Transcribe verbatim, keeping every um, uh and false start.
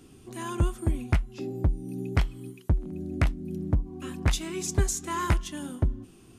Out of reach, I chase nostalgia.